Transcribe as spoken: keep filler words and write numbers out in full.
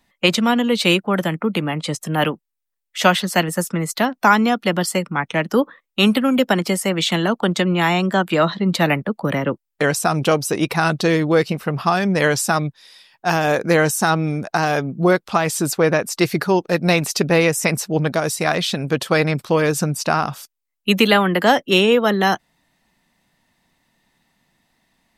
యజమానులు చేయకూడదంటూ డిమాండ్ చేస్తున్నారు. Social services minister Tanya ప్లెబర్సెక్ మాట్లాడుతూ ఇంటి నుండి పనిచేసే విషయంలో కొంచెం న్యాయంగా వ్యవహరించాలంటూ కోరారు. There are some jobs that you can't do working from home. There are some uh, there are some uh, workplaces where that's difficult. It needs to be a sensible negotiation between employers and staff. ఇదిలా ఉండగా AI వల్ల